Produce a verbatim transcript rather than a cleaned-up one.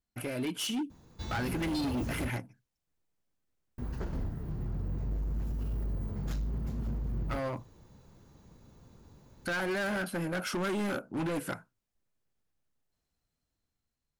كده ليتشي، بعد كده نيجي اخر حاجه. اه سهله سهلاك شويه ودافع.